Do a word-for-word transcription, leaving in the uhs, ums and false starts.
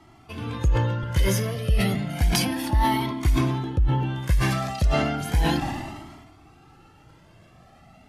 Is it even too fine?